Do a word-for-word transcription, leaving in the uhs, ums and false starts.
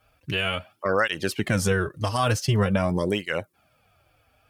Yeah. Already, just because they're the hottest team right now in La Liga.